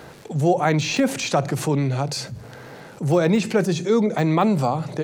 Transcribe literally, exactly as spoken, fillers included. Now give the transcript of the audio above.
wo ein Shift stattgefunden hat, wo er nicht plötzlich irgendein Mann war, der